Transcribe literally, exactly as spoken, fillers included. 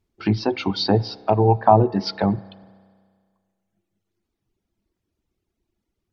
Pris y trowsus ar ôl cael y disgownt.